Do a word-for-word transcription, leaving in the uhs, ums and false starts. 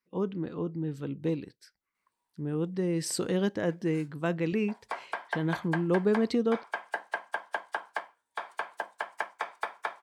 מאוד מאוד מבלבלת, מאוד uh, סוערת עד uh, גבה גלית, שאנחנו לא באמת יודעות.